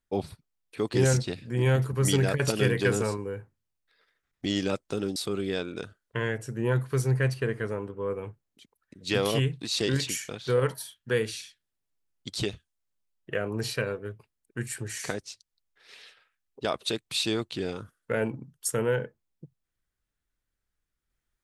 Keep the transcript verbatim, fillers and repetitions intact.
Of, çok Dünya, eski. Dünya Kupası'nı kaç Milattan kere önce nasıl? kazandı? Milattan önce soru geldi. Evet, Dünya Kupası'nı kaç kere kazandı bu adam? iki, Cevap şey üç, şıklar. dört, beş. iki. Yanlış abi. Üçmüş. Kaç? Yapacak bir şey yok ya. Ben sana